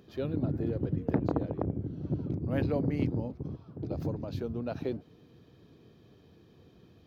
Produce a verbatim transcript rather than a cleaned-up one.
En materia penitenciaria. No es lo mismo la formación de un agente